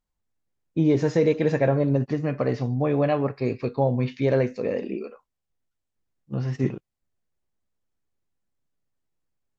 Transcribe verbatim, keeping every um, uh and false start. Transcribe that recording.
Y esa serie que le sacaron en Netflix me pareció muy buena porque fue como muy fiel a la historia del libro. No sé si...